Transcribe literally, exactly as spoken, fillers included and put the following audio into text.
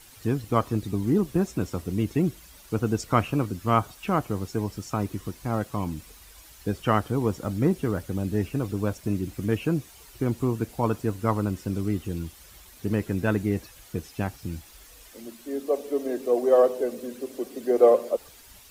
Representatives got into the real business of the meeting with a discussion of the draft Charter of a Civil Society for CARICOM. This charter was a major recommendation of the West Indian Commission to improve the quality of governance in the region. Jamaican Delegate Fitz Jackson. In the case of Jamaica, we are attempting to put together a